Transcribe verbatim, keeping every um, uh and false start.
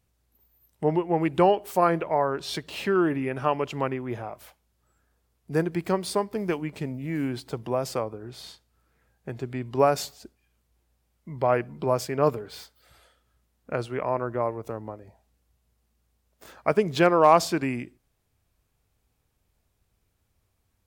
when we, when we don't find our security in how much money we have, then it becomes something that we can use to bless others and to be blessed by blessing others as we honor God with our money. I think generosity